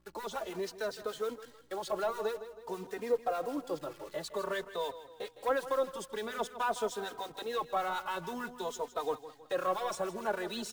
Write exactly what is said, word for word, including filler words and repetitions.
cosa, en esta situación hemos hablado de contenido para adultos, Nalpon. Es correcto. Eh, ¿Cuáles fueron tus primeros pasos en el contenido para adultos, Octagón? ¿Te robabas alguna revista